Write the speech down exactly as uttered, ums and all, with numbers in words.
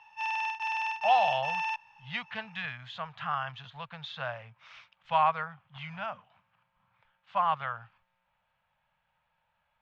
All you can do sometimes is look and say, Father, you know. Father,